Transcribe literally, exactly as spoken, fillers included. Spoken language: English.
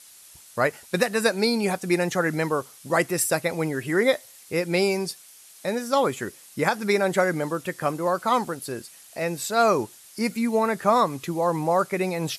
right? But that doesn't mean you have to be an Uncharted member right this second when you're hearing it. It means, and this is always true, you have to be an Uncharted member to come to our conferences. And so, if you want to come to our marketing and